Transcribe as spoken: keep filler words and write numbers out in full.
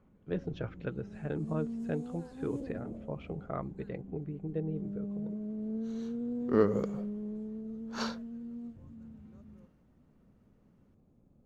Wissenschaftler des Helmholtz-Zentrums für Ozeanforschung haben Bedenken wegen der Nebenwirkungen. Äh.